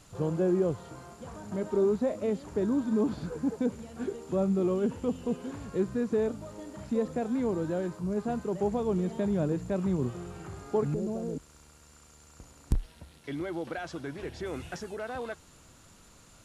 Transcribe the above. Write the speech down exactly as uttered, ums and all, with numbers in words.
Son de Dios. Me produce espeluznos cuando lo veo. Este ser sí es carnívoro, ya ves, no es antropófago ni es caníbal, es carnívoro. Porque no es... El nuevo brazo de dirección asegurará una